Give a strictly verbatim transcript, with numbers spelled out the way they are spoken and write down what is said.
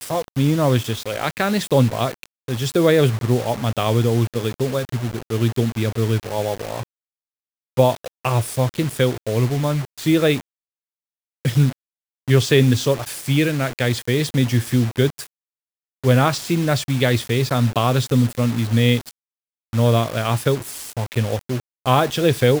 fuck me, and I was just like, I can't stand back. It's just the way I was brought up. My dad would always be like, don't let people get bullied, don't be a bully, blah blah blah. But I fucking felt horrible, man. See, like, you're saying the sort of fear in that guy's face made you feel good. When I seen this wee guy's face, I embarrassed him in front of his mates and all that. Like, I felt fucking awful. I actually felt